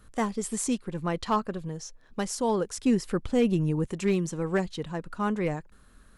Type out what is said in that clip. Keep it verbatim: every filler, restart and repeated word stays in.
That is the secret of my talkativeness, my sole excuse for plaguing you with the dreams of a wretched hypochondriac.